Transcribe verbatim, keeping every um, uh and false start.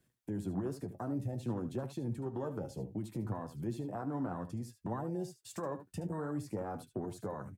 There's a risk of unintentional injection into a blood vessel, which can cause vision abnormalities, blindness, stroke, temporary scabs, or scarring.